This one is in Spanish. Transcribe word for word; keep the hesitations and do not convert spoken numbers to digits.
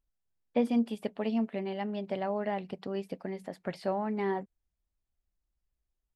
¿Te sentiste, por ejemplo, en el ambiente laboral que tuviste con estas personas?